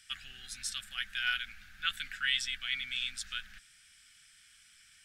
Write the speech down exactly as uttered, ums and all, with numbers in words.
potholes and stuff like that, and nothing crazy by any means, but